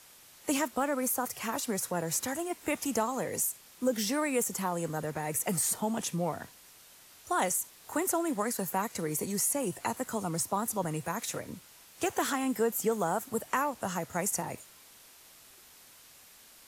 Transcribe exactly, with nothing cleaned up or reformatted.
They have buttery soft cashmere sweaters starting at fifty dollars, luxurious Italian leather bags, and so much more. Plus, Quince only works with factories that use safe, ethical, and responsible manufacturing. Get the high-end goods you'll love without the high price tag.